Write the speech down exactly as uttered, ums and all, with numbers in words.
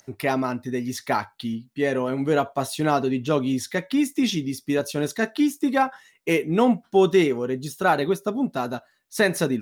che è amante degli scacchi. Piero è un vero appassionato di giochi scacchistici, di ispirazione scacchistica, e non potevo registrare questa puntata senza di lui.